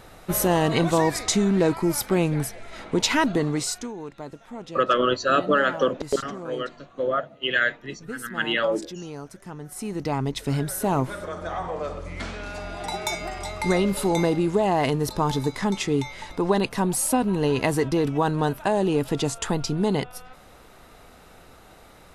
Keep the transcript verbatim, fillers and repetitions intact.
Concern involves two local springs, which had been restored by the project. Protagonizada por el actor cubano Roberto Escobar y la actriz Ana María Hoyos. This man asked Jamil to come and see the damage for himself. Rainfall may be rare in this part of the country, but when it comes suddenly, as it did one month earlier for just twenty minutes,